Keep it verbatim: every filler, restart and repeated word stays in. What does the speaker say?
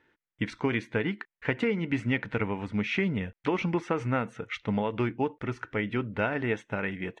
И вскоре старик, хотя и не без некоторого возмущения, должен был сознаться, что молодой отпрыск пойдет далее старой ветви.